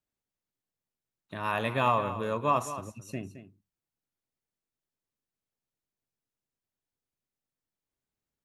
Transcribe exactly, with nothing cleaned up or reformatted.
Ah, legal, eu gosto, eu gosto sim.